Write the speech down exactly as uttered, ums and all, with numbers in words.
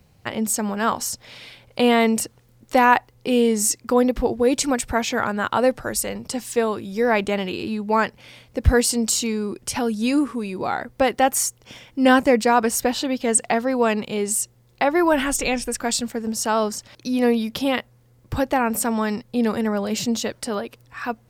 in someone else. And that is going to put way too much pressure on that other person to fill your identity. You want the person to tell you who you are, but that's not their job, especially because everyone is, everyone has to answer this question for themselves. You know, you can't put that on someone, you know, in a relationship to like have